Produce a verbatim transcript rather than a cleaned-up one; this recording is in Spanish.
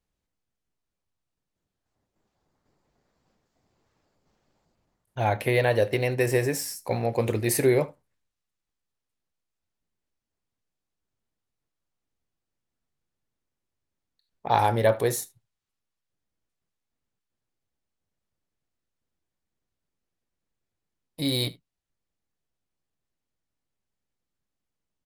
Ah, qué bien, allá tienen D C S como control distribuido. Ah, mira, pues, y